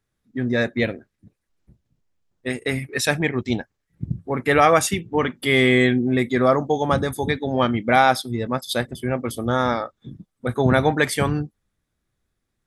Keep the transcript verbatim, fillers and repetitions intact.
y un día de pierna. Es- es- esa es mi rutina. ¿Por qué lo hago así? Porque le quiero dar un poco más de enfoque como a mis brazos y demás. Tú sabes que soy una persona pues con una complexión